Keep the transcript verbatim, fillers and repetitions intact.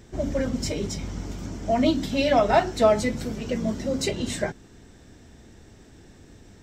উপরে হচ্ছে এই যে অনেক ঘেরওয়ালা জর্জেট ফেব্রিকের মধ্যে হচ্ছে ইশরাক।